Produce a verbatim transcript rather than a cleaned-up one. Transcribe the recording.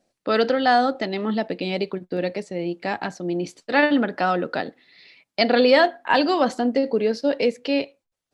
Por otro lado, tenemos la pequeña agricultura que se dedica a suministrar al mercado local. En realidad, algo bastante curioso es que